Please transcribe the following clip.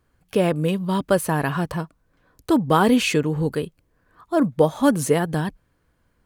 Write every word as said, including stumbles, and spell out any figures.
cab میں واپس آ رہا تھا تو بارش شروع ہو گئی اور بہت زیادہ